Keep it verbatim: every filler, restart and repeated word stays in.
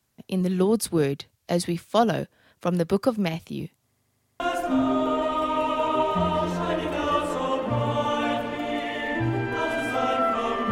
in the Lord's Word as we follow from the book of Matthew.